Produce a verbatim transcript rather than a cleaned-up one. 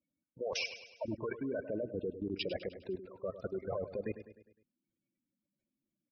Most, amikor ő a legnagyobb bűncselekedetét akarta végrehajtani.